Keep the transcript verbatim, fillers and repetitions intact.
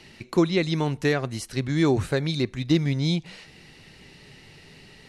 Les colis alimentaires distribués aux familles les plus démunies